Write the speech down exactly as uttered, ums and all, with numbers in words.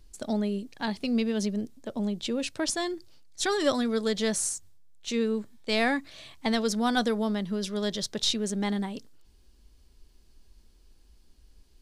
the only, I think maybe it was even the only Jewish person, certainly the only religious Jew there. And there was one other woman who was religious, but she was a Mennonite.